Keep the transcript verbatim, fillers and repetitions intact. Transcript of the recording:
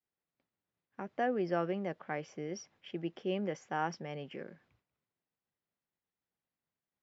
After resolving the crisis she became the star's manager.